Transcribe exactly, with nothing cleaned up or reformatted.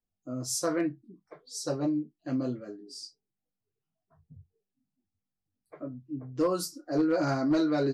uh, seven, seven milliliters values. Uh, those M L values